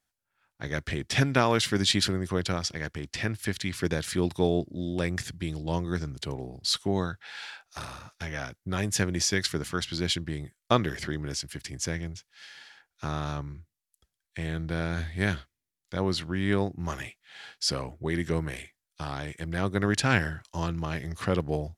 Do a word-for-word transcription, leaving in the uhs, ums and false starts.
I got paid ten dollars for the Chiefs winning the coin toss. I got paid ten fifty for that field goal length being longer than the total score. Uh, I got nine seventy-six for the first possession being under three minutes and fifteen seconds. Um, and uh, yeah, that was real money. So way to go, me. I am now going to retire on my incredible